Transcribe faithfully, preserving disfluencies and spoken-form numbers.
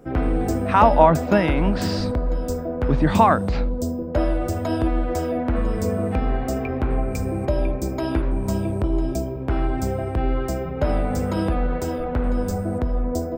How are things with your heart?